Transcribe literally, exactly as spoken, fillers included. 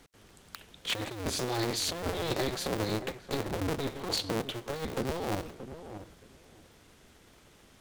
Chickens lay so many eggs a week it wouldn't be possible to breed them all.